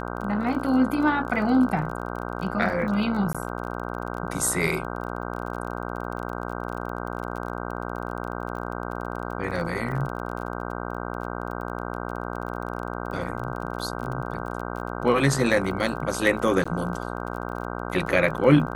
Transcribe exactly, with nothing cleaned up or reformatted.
Dame tu última pregunta y concluimos. Dice... A ver, a ver... ¿Cuál es el animal más lento del mundo? ¿El caracol,